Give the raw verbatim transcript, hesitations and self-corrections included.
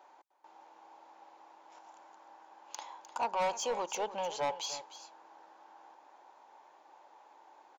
как войти в учетную запись